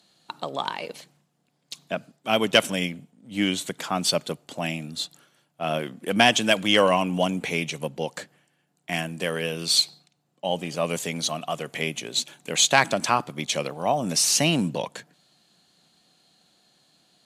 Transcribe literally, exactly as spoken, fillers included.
alive. I would definitely use the concept of planes. Uh, imagine that we are on one page of a book, and there is all these other things on other pages. They're stacked on top of each other. We're all in the same book.